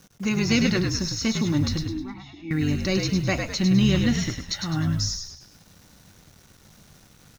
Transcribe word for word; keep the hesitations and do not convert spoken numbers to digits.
There was evidence of settlement in the area dating back to Neolithic times.